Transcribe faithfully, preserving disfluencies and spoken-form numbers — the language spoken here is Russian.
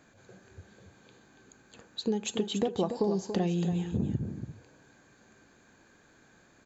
значит у тебя плохое настроение